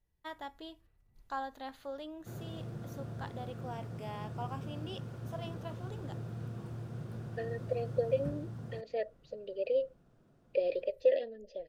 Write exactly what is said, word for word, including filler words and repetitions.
tapi kalau traveling sih suka dari keluarga. Kalau Kak Vindi sering traveling nggak? Uh, traveling uh, saya sendiri dari kecil emang jarang